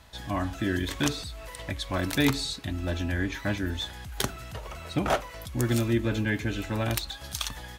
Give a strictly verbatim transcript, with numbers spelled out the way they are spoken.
Our Furious Fists, X Y base, and Legendary Treasures. So we're going to leave Legendary Treasures for last.